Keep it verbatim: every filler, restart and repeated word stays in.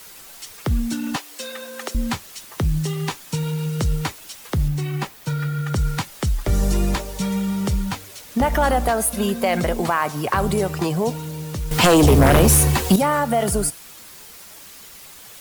Nakladatelství Tembr uvádí audioknihu Hayley Morris Já versus